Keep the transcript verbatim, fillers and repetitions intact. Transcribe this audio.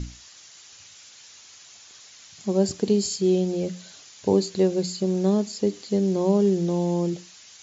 воскресенье после восемнадцати ноль ноль